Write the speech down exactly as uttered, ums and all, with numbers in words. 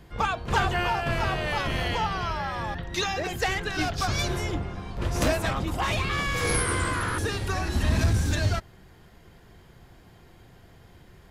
C'est scène qui finit. C'est incroyable.